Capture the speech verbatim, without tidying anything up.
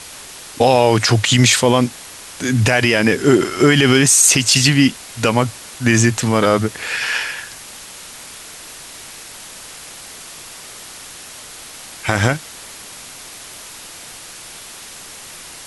aa çok iyiymiş falan der yani. Ö- öyle böyle seçici bir damak lezzetim var abi. Hı hı.